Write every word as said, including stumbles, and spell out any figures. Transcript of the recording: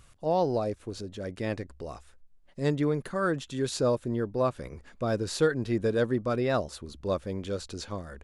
All life was a gigantic bluff, and you encouraged yourself in your bluffing by the certainty that everybody else was bluffing just as hard.